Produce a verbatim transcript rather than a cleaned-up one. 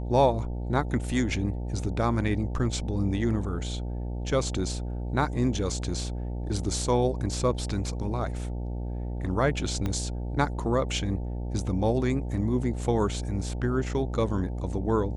Law, not confusion, is the dominating principle in the universe. Justice, not injustice, is the soul and substance of life. And righteousness, not corruption, is the molding and moving force in the spiritual government of the world.